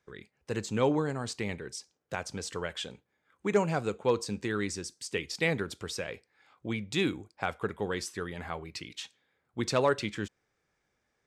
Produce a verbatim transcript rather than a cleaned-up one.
that it's nowhere in our standards, that's misdirection. We don't have the quotes and theories as state standards per se. We do have critical race theory in how we teach. We tell our teachers